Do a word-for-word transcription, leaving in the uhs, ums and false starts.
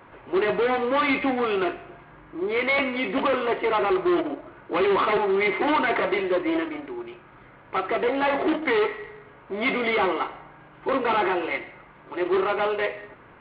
mu ne boo moytuwul nag ñeneen ñi dugal la ci ragal boobu wa yuxawwifunaka billadina min duni parce que dañ lay xuppee ñi dul yàlla pour nga ragal leen mu ne bul ragal de